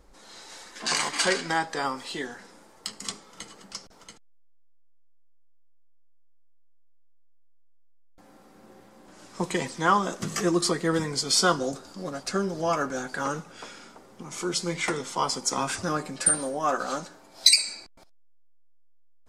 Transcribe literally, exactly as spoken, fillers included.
I'll tighten that down here. Okay, now that it looks like everything's assembled, when I turn the water back on, I'm going to first make sure the faucet's off. Now I can turn the water on.